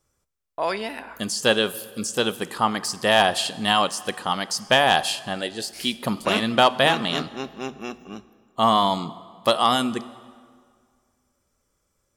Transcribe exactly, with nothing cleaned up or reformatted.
Oh yeah. Instead of instead of the comics dash, now it's the comics bash, and they just keep complaining about Batman. um, but on the